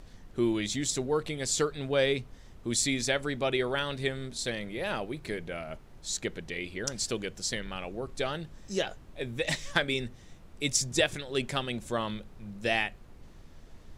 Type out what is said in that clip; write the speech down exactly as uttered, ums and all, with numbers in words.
who is used to working a certain way, who sees everybody around him saying, yeah, we could uh, skip a day here and still get the same amount of work done. Yeah. I mean, it's definitely coming from that